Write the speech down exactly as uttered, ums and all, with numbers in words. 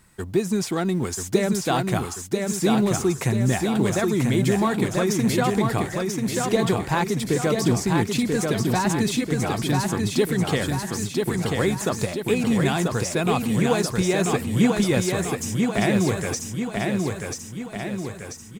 Your business running with Stamps dot com. Seamlessly connect with every major marketplace and shopping cart. Schedule package pickups and see your cheapest and fastest shipping options from different carriers with rates up to eighty-nine percent off U S P S and U P S rates. And with us, and with us, and with us.